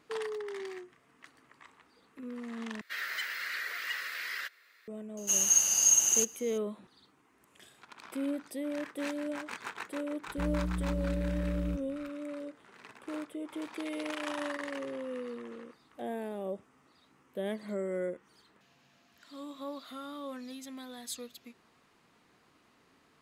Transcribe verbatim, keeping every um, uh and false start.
Run over. Take two. Do do do do do do do do do do. Ow, that hurt. Ho ho ho! And these are my last words.